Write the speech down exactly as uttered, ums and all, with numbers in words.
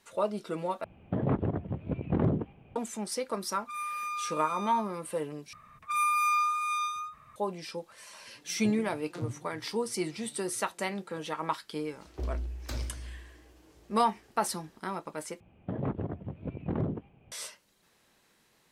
froid, dites-le moi. Foncé comme ça, je suis rarement enfin, pro du chaud. Je suis nulle avec le froid et le chaud, c'est juste certaines que j'ai remarqué. Euh, voilà. Bon, passons, hein, on va pas passer.